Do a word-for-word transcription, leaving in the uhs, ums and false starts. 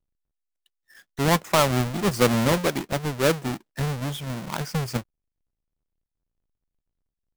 BlockFi reveals that nobody ever read the end user license